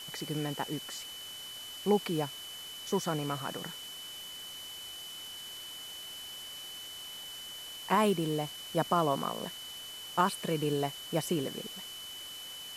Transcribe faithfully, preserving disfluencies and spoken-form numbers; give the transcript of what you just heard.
kaksikymmentäyksi. Lukija Susani Mahadura. Äidille ja Palomalle, Astridille ja Silville.